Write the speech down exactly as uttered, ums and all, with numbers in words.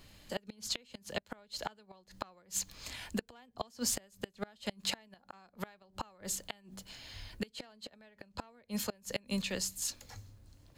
administrations approached other world powers. The plan also says that Russia and China are rival powers and they challenge American power, influence and interests.